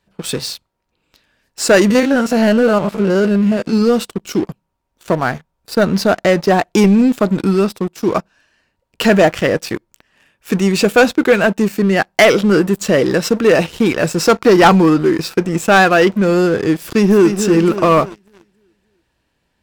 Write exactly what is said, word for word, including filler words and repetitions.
proces. Så i virkeligheden så handler det om at få lavet den her ydre struktur for mig. Sådan så, at jeg inden for den ydre struktur kan være kreativ. Fordi hvis jeg først begynder at definere alt ned i detaljer, så bliver jeg helt, altså så bliver jeg modløs, fordi så er der ikke noget øh, frihed til at